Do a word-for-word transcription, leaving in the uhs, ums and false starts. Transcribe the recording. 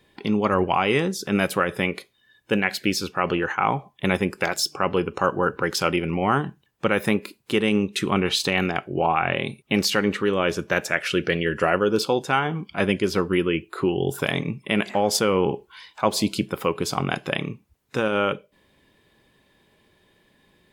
in what our why is. And that's where I think the next piece is probably your how. And I think that's probably the part where it breaks out even more. But I think getting to understand that why and starting to realize that that's actually been your driver this whole time, I think is a really cool thing. And it also helps you keep the focus on that thing. The